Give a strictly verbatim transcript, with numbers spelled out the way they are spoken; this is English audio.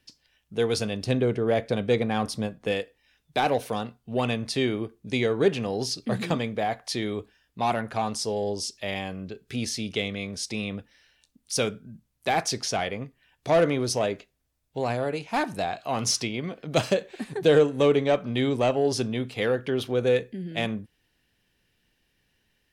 there was a Nintendo Direct and a big announcement that Battlefront one and two, the originals, are mm-hmm. coming back to modern consoles and P C gaming, Steam. So that's exciting. Part of me was like, well, I already have that on Steam, but they're loading up new levels and new characters with it. Mm-hmm. And